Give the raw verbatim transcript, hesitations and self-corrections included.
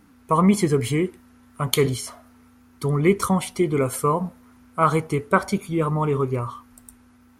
Parmi ces objets, un calice, dont l'étrangeté de la forme arrêtait particulièrement les regards.